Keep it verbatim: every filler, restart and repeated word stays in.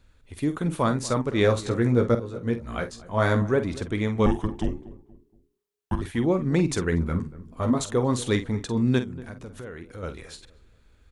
If you can find somebody else to ring the bells at midnight, I am ready to begin work at dawn. If you want me to ring them, I must go on sleeping till noon at the very earliest.